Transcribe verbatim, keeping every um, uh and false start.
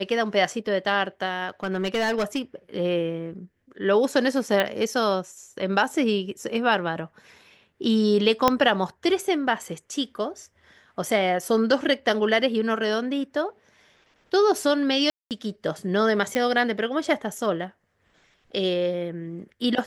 me queda un pedacito de tarta, cuando me queda algo así, eh, lo uso en esos, esos envases y es bárbaro. Y le compramos tres envases chicos, o sea, son dos rectangulares y uno redondito. Todos son medio chiquitos, no demasiado grandes, pero como ella está sola. eh, y los